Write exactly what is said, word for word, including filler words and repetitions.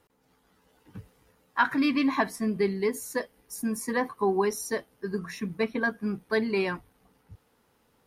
Aql-i di lḥebs n Delles, snesla tqewwas, deg ucebbak la d-neṭṭili.